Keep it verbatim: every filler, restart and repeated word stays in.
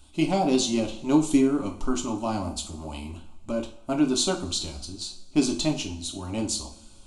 He had as yet no fear of personal violence from Wayne, but under the circumstances, his attentions were an insult.